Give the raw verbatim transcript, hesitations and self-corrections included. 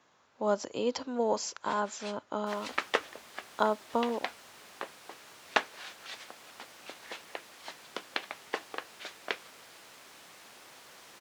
Was it moss as a, a bow?